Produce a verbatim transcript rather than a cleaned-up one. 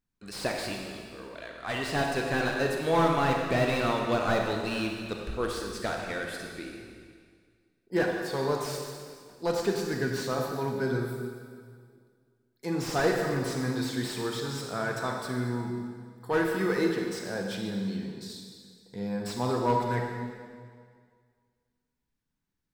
the sexy move or whatever. I just have to kind of, it's more of my betting on what I believe the person Scott Harris to be. Yeah, so let's let's get to the good stuff. A little bit of insight from some industry sources. Uh, I talked to quite a few agents at G M meetings and some other well-connected